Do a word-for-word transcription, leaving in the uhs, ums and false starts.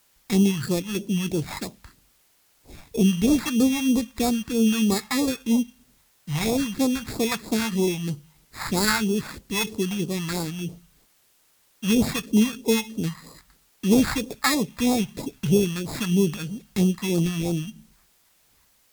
en uw goddelijk moederschap. In deze beroemde tempel noemen alle u, heil van het volk van Rome, salus populi Romani. Wees het nu ook nog, wees het altijd, hemelse moeder en koningin.